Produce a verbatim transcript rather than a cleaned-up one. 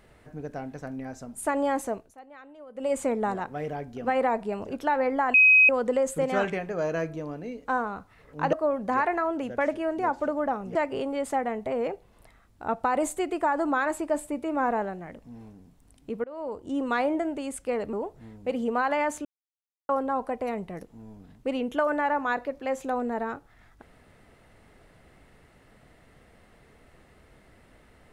ఆధ్యాత్మికత అంటే సన్యాసం సన్యాసం సన్యా అన్ని వదిలేసి వెళ్ళాలా వైరాగ్యం వైరాగ్యం ఇట్లా వెళ్ళాలి వదిలేస్తేనే అంటే వైరాగ్యం అని అదొక ధారణ ఉంది ఇప్పటికీ ఉంది అప్పుడు కూడా ఉంది. ఏం చేశాడంటే పరిస్థితి కాదు మానసిక స్థితి మారాలన్నాడు. ఇప్పుడు ఈ మైండ్ని తీసుకెళ్ళు మీరు హిమాలయాస్లో ఉన్న ఒకటే అంటాడు, మీరు ఇంట్లో ఉన్నారా మార్కెట్ ప్లేస్లో ఉన్నారా